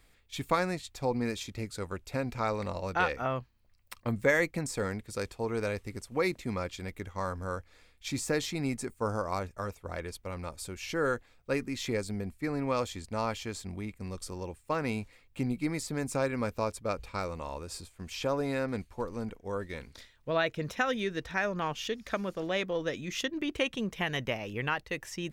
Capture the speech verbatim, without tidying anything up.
She finally told me that she takes over ten Tylenol a day. Uh-oh. I'm very concerned because I told her that I think it's way too much and it could harm her. She says she needs it for her arthritis, but I'm not so sure. Lately, she hasn't been feeling well. She's nauseous and weak and looks a little funny. Can you give me some insight into my thoughts about Tylenol? This is from Shelly M. in Portland, Oregon. Well, I can tell you the Tylenol should come with a label that you shouldn't be taking ten a day. You're not to exceed